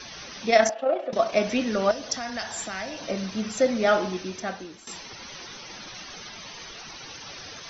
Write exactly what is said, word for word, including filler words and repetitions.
There are stories about Adrin Loi, Tan Nak Sai, and Vincent Liao in the database.